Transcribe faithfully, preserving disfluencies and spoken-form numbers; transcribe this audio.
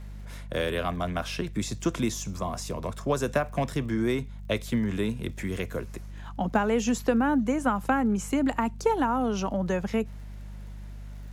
euh, les rendements de marché, puis c'est toutes les subventions. Donc, trois étapes, contribuer, accumuler et puis récolter. On parlait justement des enfants admissibles. À quel âge on devrait